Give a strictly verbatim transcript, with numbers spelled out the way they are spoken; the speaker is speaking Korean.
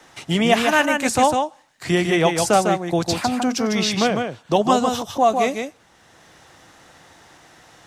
이미 하나님께서 그에게 역사하고 있고 창조주이심을 너무나도 확고하게